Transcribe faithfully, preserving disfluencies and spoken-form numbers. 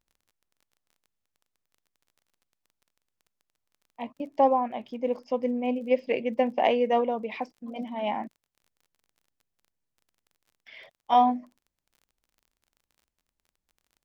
أكيد طبعا، أكيد الاقتصاد المالي بيفرق جدا في أي دولة وبيحسن منها يعني. اه.